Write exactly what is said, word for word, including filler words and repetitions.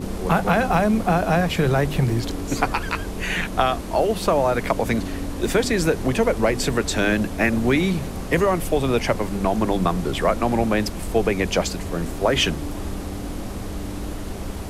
I, I, I'm, I actually like him these days. uh, also, I'll add a couple of things. The first is that we talk about rates of return, and we, everyone falls into the trap of nominal numbers, right? Nominal means before being adjusted for inflation.